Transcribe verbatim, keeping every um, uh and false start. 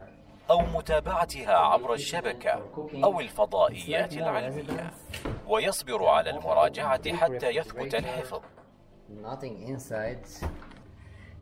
أو متابعتها عبر الشبكة أو الفضائيات العلمية، ويصبر على المراجعة حتى يثبت الحفظ.